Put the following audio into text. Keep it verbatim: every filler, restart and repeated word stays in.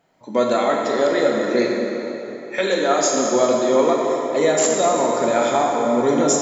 kubadda cagta ee Real Madrid xilligaasna Guardiola ayaa sidaan oo kale ahaa oo Mourinho